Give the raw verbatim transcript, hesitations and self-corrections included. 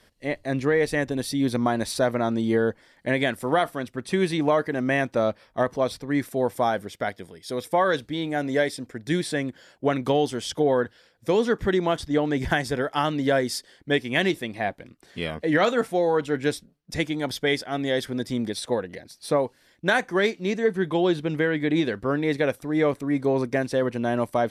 A- Andreas Athanasiou is a minus seven on the year. And again, for reference, Bertuzzi, Larkin, and Mantha are plus three, four, five, respectively. So as far as being on the ice and producing when goals are scored, those are pretty much the only guys that are on the ice making anything happen. Yeah. Your other forwards are just taking up space on the ice when the team gets scored against. So not great. Neither of your goalies have been very good either. Bernier's got a three oh three goals against average, a nine oh five